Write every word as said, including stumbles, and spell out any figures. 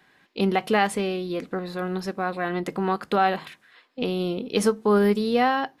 en la clase y el profesor no sepa realmente cómo actuar. Eh, eso podría